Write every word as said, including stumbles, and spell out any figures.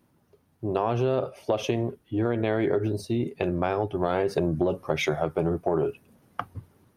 Nausea, flushing, urinary urgency, and mild rise in blood pressure have been reported.